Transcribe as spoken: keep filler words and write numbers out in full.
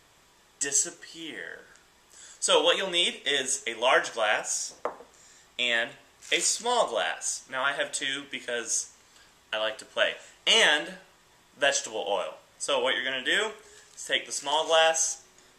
disappear. So what you'll need is a large glass and a small glass. Now I have two because I like to play. And vegetable oil. So what you're going to do is take the small glass,